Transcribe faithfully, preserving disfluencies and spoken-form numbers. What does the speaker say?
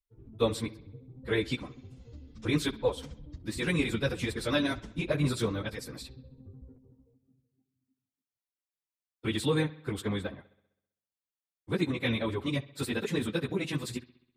Том Смит, Крейг Хикман. Принцип ОЗ. Достижение результатов через персональную и организационную ответственность. Предисловие к русскому изданию. В этой уникальной аудиокниге сосредоточены результаты более чем двадцати